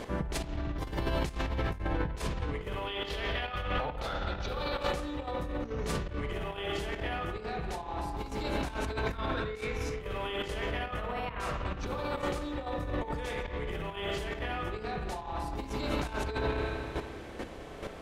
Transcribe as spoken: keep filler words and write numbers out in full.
We can only check out. We can only check out. We have lost. He's getting back to the companies. We can only check out. No way out. Enjoy your freedom. Okay, we can only check out. We have lost. He's getting back to the